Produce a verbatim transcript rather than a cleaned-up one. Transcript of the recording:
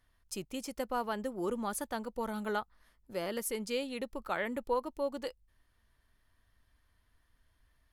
சித்தி சித்தப்பா வந்து ஒரு மாசம் தங்க போறாங்களாம், வேல செஞ்சே இடுப்பு கழண்டு போக போகுது.